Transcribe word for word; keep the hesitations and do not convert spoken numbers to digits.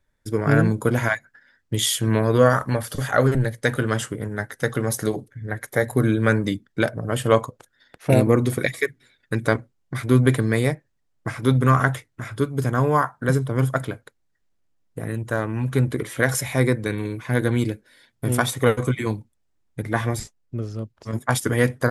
نسبة معينة مم. من كل حاجة. مش موضوع مفتوح قوي انك تاكل مشوي، انك تاكل مسلوق، انك تاكل مندي، لا ملهاش علاقة. يعني فاهم. برضو في الاخر انت محدود بكمية، محدود بنوع اكل، محدود بتنوع لازم تعمله في اكلك. يعني انت ممكن ت- الفراخ صحية جدا وحاجة جميلة، ما مم. ينفعش تاكلها كل يوم. اللحمة ما بالظبط. ينفعش تبقى هي